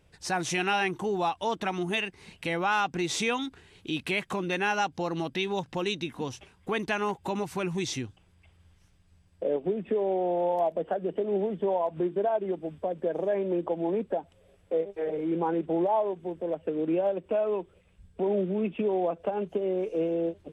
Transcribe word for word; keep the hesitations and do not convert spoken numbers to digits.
Sancionada en Cuba otra mujer que va a prisión y que es condenada por motivos políticos. Cuéntanos cómo fue el juicio. El juicio, a pesar de ser un juicio arbitrario por parte del régimen comunista eh, y manipulado por, por la seguridad del Estado, fue un juicio bastante eh,